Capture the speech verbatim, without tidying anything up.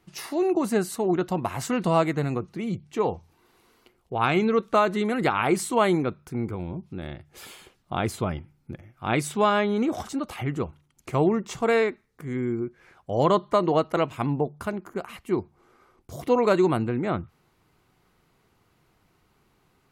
추운 곳에서 오히려 더 맛을 더하게 되는 것들이 있죠. 와인으로 따지면 이제 아이스 와인 같은 경우, 네, 아이스 와인, 네, 아이스 와인이 훨씬 더 달죠. 겨울철에 그 얼었다 녹았다를 반복한 그 아주 포도를 가지고 만들면